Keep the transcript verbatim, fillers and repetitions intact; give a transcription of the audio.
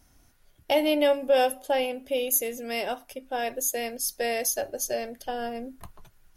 Any number of playing pieces may occupy the same space at the same time.